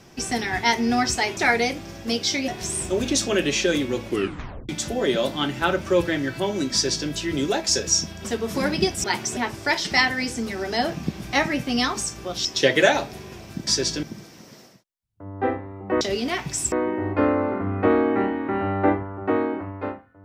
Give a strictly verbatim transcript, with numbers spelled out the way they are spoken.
Center at Northside started. Make sure you... And we just wanted to show you real quick a tutorial on how to program your HomeLink system to your new Lexus. So before we get Lex, have fresh batteries in your remote. Everything else, we'll check it out. System. Show you next.